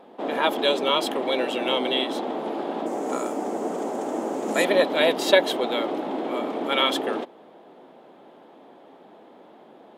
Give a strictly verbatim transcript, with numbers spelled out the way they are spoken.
a half a dozen Oscar winners or nominees. Uh, I even had, I had sex with a, uh, an Oscar.